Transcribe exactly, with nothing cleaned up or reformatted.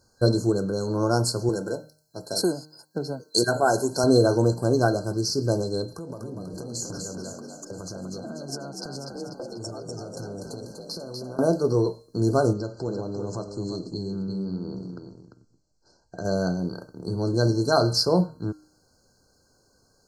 di funebre, un'onoranza funebre, okay. Sì, esatto. E la fai tutta nera come qua in Italia, capisci bene che probabilmente nessuno capirà cosa stai facendo. Esatto, esatto. Esatto, esattamente. C'è un aneddoto, mi pare in Giappone, quando hanno fatto i, i, eh, i mondiali di calcio,